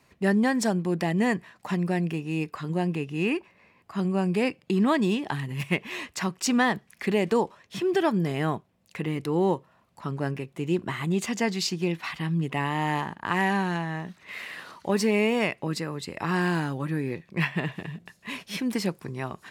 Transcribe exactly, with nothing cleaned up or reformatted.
몇 년 전보다는 관광객이, 관광객이, 관광객 인원이, 아, 네. 적지만 그래도 힘들었네요. 그래도 관광객들이 많이 찾아주시길 바랍니다. 아, 어제, 어제, 어제, 아, 월요일. 힘드셨군요.